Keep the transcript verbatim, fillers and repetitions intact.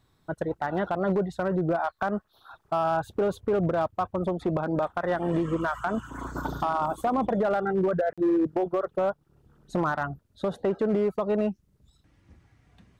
ceritanya, karena gue di sana juga akan uh, spill-spill berapa konsumsi bahan bakar yang digunakan uh, selama perjalanan gue dari Bogor ke Semarang. So stay tune di vlog ini.